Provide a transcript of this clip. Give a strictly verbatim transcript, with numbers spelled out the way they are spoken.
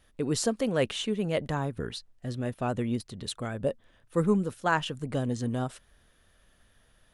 It was something like shooting at divers, as my father used to describe it, for whom the flash of the gun is enough.